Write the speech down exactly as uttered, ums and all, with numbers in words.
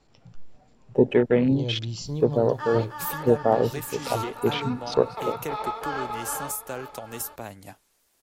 The deranged developer devours its application source code. Et quelques Polonais s'installent en Espagne.